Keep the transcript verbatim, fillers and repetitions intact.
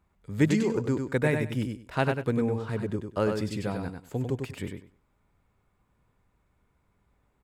Video ꯑꯗꯨ ꯀꯗꯥꯏꯗꯒꯤ ꯊꯥꯔꯛꯄꯅꯣ ꯍꯥꯏꯕꯗꯨ ꯑꯜ ꯖꯖꯤꯔꯥꯅ ꯐꯣꯡꯗꯣꯛꯈꯤꯗ꯭ꯔꯤ꯫